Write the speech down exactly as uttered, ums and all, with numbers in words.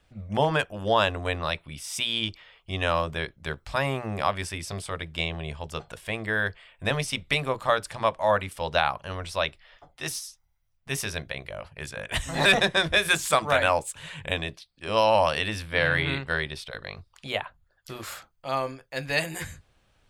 moment one when like we see, you know, they're, they're playing obviously some sort of game when he holds up the finger, and then we see bingo cards come up already filled out, and we're just like, this this isn't bingo, is it? This is something right. else. And it's, oh, it is very, mm-hmm. very disturbing. Yeah. Oof. Um, and then